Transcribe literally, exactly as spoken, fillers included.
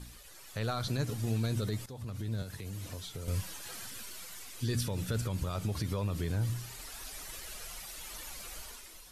Helaas net op het moment dat ik toch naar binnen ging als uh, lid van Vetkamp Praat, mocht ik wel naar binnen.